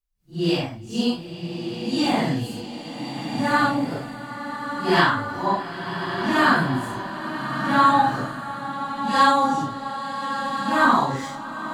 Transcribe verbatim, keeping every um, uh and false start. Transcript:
眼睛，燕子，秧歌，养活，样子，吆喝，妖精，钥匙。